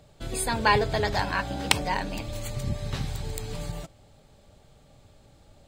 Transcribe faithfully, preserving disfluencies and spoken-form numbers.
Isang balot talaga ang aking ginagamit.